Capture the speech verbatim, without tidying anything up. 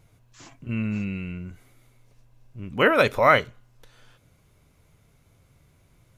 Mm. Where are they playing?